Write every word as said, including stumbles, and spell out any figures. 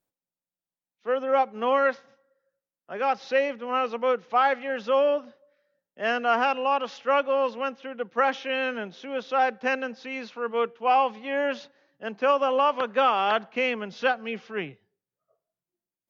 Further up north, I got saved when I was about five years old, and I had a lot of struggles, went through depression and suicide tendencies for about twelve years until the love of God came and set me free.